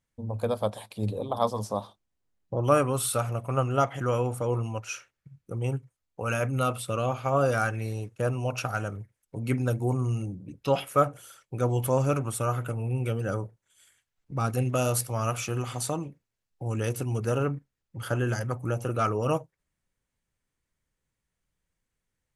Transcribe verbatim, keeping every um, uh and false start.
هما كده فتحكي لي ايه اللي حصل صح. والله بص، احنا كنا بنلعب حلو قوي في اول الماتش. جميل. ولعبنا بصراحة، يعني كان ماتش عالمي. وجبنا جون تحفة. جابوا طاهر، بصراحة كان جون جميل قوي. بعدين بقى يا اسطى معرفش ايه اللي حصل. ولقيت المدرب مخلي اللعيبة كلها ترجع لورا.